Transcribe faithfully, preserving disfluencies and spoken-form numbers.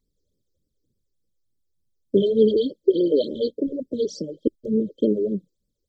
La verdad es que hay como paisajes más que nada.